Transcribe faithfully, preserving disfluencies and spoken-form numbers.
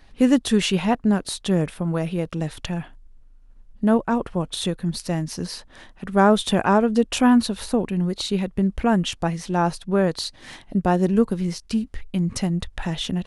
Hitherto she had not stirred from where he had left her. No outward circumstances had roused her out of the trance of thought in which she had been plunged by his last words and by the look of his deep, intent, passionate